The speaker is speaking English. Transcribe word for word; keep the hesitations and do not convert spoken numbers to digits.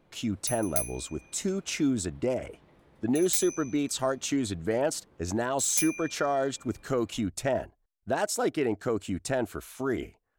Q ten levels with two chews a day. The new SuperBeets Heart Chews Advanced is now supercharged with Co Q ten. That's like getting Co Q ten for free.